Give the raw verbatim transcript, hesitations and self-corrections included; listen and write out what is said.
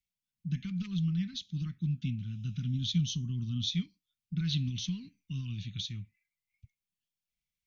De cap de les maneres podrà contindre determinacions sobre ordenació, règim del sòl o de l'edificació.